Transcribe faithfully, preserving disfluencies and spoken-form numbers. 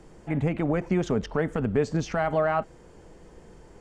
You can take it with you, so it's great for the business traveler out.